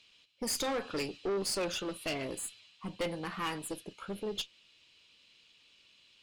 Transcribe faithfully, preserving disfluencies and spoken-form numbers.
Historically, all social affairs had been in the hands of the privileged